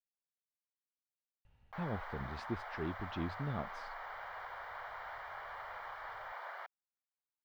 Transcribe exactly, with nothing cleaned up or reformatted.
How often does this tree produce nuts?